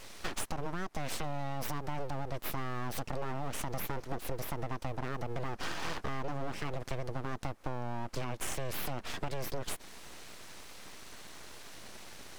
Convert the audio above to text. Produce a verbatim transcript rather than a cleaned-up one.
старовато, що за день доводиться, зокрема, усе десант сімдесят дев'ятої бригади біля Новомихайлівки відбивати по п'ять-шість різних